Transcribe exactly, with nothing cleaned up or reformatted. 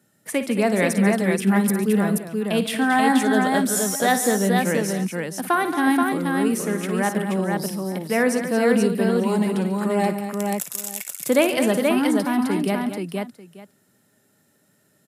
Say together as Mercury joins Pluto, a transit of obsessive interest, a fine time for research rabbit holes. If there is a code you've been wanting to crack, today is a fine time to get